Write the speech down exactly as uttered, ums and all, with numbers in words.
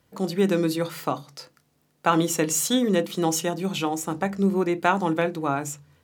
conduit à de mesures fortes. Parmi celles-ci, une aide financière d'urgence, un P A C Nouveau Départ dans le Val d'Oise,